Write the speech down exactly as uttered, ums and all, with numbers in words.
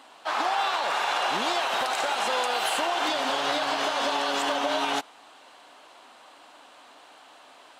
Гол! Нет, показывают судьи, но мне показалось, что была...